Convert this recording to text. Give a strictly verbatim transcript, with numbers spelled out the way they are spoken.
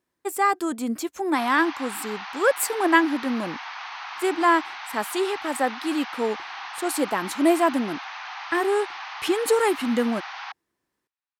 बे जादु दिन्थिफुंनाया आंखौ जोबोद सोमोनांहोदोंमोन, जेब्ला सासे हेफाजाबगिरिखौ ससे दानस'नाय जादोंमोन आरो फिन जरायफिनदोंमोन।